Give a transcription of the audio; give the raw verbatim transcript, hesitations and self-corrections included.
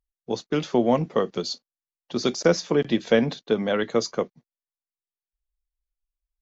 was built for one purpose: to successfully defend the America's Cup.